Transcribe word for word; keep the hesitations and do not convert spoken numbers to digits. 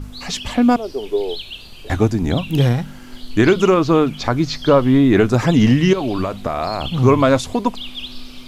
팔십팔만 원 정도 되거든요. 네. 예를 들어서 자기 집값이 예를 들어 한 일, 이억 올랐다. 그걸 만약 소득